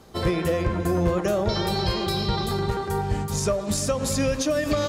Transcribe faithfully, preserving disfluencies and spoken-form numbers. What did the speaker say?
về đây mùa đông. Dòng sông xưa trôi mãi